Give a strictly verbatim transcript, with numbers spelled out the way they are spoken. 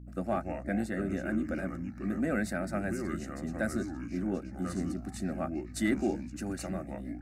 的话，感觉起来有点啊，你本来没没有人想要伤害自己的眼睛，但是你如果隐形眼镜不清的话，结果就会伤到你的眼睛。